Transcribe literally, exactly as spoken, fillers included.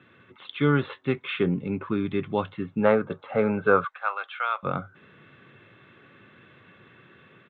Its jurisdiction included what is now the towns of Calatrava.